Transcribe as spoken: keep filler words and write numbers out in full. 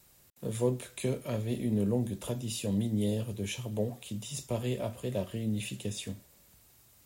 Völpke avait une longue tradition minière de charbon qui disparaît après la réunification.